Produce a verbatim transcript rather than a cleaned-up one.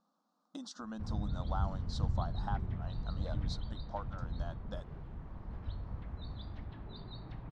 instrumental in allowing SoFi to happen, right? I mean, yeah. he was a big partner in that that